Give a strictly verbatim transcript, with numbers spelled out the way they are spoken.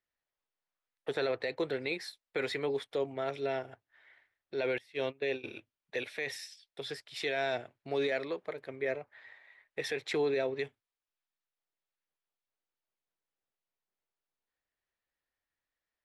O sea, la batalla contra Nyx, pero sí me gustó más la, la versión del, del Fez. Entonces quisiera modearlo para cambiar ese archivo de audio.